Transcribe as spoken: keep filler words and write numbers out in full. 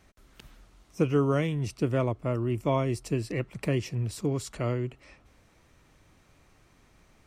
The deranged developer revised his application source code